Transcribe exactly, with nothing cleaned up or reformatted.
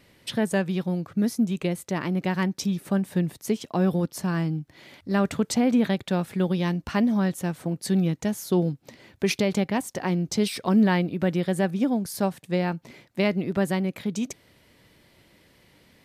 Reservierung müssen die Gäste eine Garantie von fünfzig Euro zahlen. Laut Hoteldirektor Florian Pannholzer funktioniert das so. Bestellt der Gast einen Tisch online über die Reservierungssoftware, werden über seine Kredit